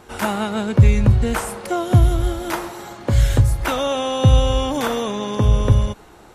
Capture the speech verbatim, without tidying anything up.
Out in the storm.